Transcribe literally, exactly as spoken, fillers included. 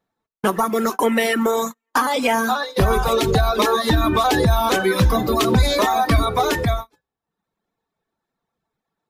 Nos vamos, nos comemos allá. Yo voy con los diablos, vaya, vaya. Te vivo con tu amiga, acá, pa' acá.